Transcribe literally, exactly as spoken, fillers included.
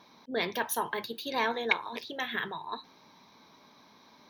เหมือนกับสองอาทิตย์ที่แล้วเลยเหรอที่มาหาหมอ